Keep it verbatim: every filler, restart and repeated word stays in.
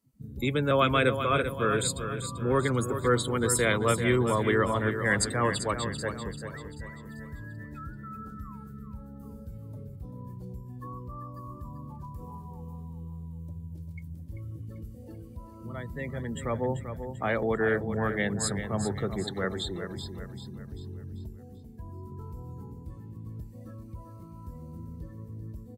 Even though I might have thought it first, Morgan was the first one to say I love you while we were on her parents' couch watching Texas. When I think I'm in trouble, I order Morgan some crumble cookies wherever she is.